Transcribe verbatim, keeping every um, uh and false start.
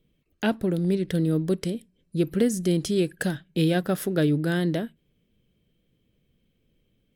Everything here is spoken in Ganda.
Apollo Milton Obote ye pulezidenti yekka eyakafuga Uganda